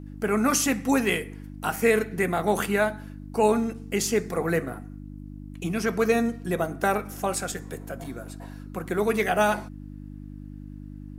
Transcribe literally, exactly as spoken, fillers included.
Pero no se puede hacer demagogia con ese problema y no se pueden levantar falsas expectativas, porque luego llegará